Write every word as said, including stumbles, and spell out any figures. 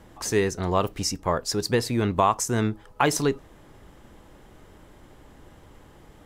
boxes and a lot of P C parts. So it's best you unbox them, isolate